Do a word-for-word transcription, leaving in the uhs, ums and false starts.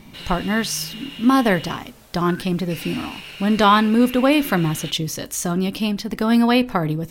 partner's mother died. Dawn came to the funeral. When Dawn moved away from Massachusetts, Sonia came to the going away party with